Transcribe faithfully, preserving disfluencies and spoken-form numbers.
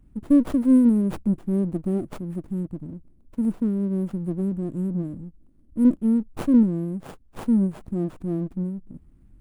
The troops of Romulus controlled the gates of the capital, to the followers of the rebel admiral, and eight Timurs seized Constantinople.